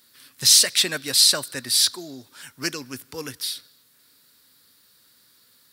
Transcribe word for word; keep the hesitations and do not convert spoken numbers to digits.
The section of yourself that is school riddled with bullets.